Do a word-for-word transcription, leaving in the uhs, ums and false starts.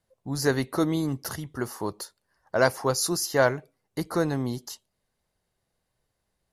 Vous avez commis une triple faute, à la fois sociale, économique...